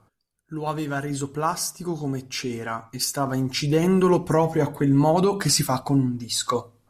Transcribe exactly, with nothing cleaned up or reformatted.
Lo aveva reso plastico come cera e stava incidendolo proprio a quel modo che si fa con un disco.